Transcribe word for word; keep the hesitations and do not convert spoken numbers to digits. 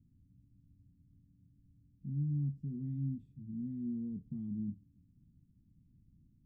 We went out to the range and ran into a little problem.